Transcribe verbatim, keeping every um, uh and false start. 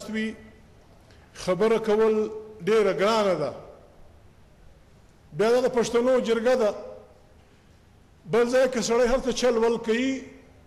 وي خبره کول ډیره ګرانه ده بیا د پښتنو جرګه ده بل ځای کې سړی هلته چل ول کوي